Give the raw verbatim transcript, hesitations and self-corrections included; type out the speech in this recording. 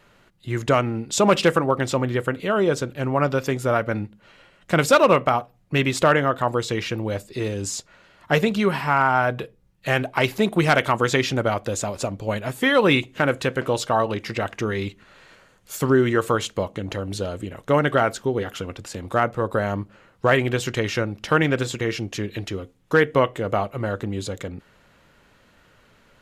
you've done so much different work in so many different areas. And, and one of the things that I've been kind of settled about maybe starting our conversation with is I think you had, and I think we had a conversation about this at some point, a fairly kind of typical scholarly trajectory through your first book in terms of, you know, going to grad school. We actually went to the same grad program, writing a dissertation, turning the dissertation to into a great book about American music. And